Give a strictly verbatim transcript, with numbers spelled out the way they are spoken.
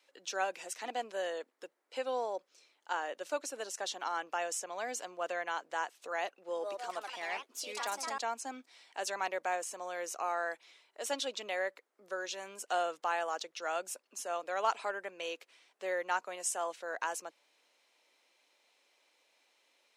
drug has kind of been the, the pivotal, uh, the focus of the discussion on biosimilars and whether or not that threat will, will become, become apparent, apparent to Johnson, Johnson and Johnson. As a reminder, biosimilars are essentially generic versions of biologic drugs, so they're a lot harder to make. They're not going to sell for as much